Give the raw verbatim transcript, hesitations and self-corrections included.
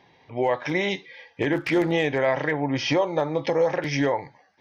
Bouakli est le pionnier de la révolution dans notre région.